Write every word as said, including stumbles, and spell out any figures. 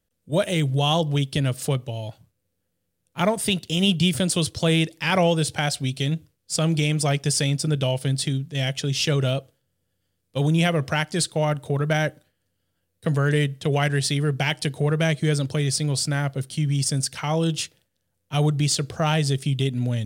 What a wild weekend of football. I don't think any defense was played at all this past weekend. Some games like the Saints and the Dolphins, who they actually showed up. But when you have a practice squad quarterback converted to wide receiver, back to quarterback who hasn't played a single snap of Q B since college, I would be surprised if you didn't win.